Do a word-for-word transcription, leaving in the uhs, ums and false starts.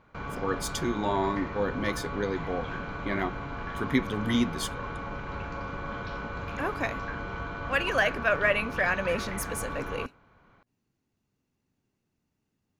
or it's too long, or it makes it really boring, you know, for people to read the script. Okay. What do you like about writing for animation specifically?